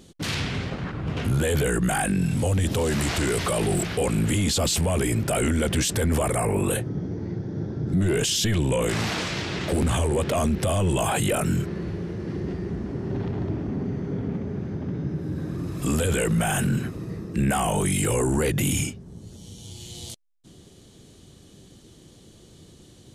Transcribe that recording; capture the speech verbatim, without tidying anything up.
Leatherman monitoimityökalu on viisas valinta yllätysten varalle. Myös silloin, kun haluat antaa lahjan. Leatherman, now you're ready.